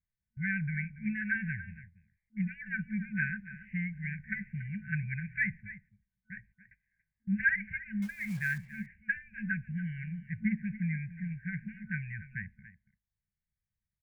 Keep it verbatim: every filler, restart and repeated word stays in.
we are doing in another bar. In order to do that, she grabbed her phone and went on Facebook. Right? While she was doing that, she stumbled upon a piece of news from her hometown newspaper.